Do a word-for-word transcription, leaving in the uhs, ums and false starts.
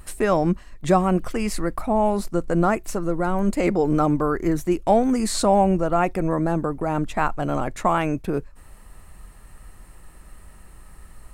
film, John Cleese recalls that the Knights of the Round Table number is the only song that I can remember Graham Chapman and I trying to